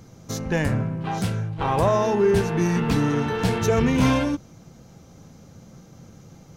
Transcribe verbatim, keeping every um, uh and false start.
Damn, I'll always be blue. Tell me you